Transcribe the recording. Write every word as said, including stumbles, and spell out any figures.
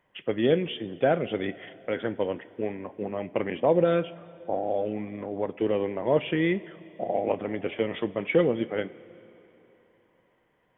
expedients interns, és a dir, per exemple, doncs, un, un, un permís d'obres o una obertura d'un negoci o la tramitació d'una subvenció, és diferent.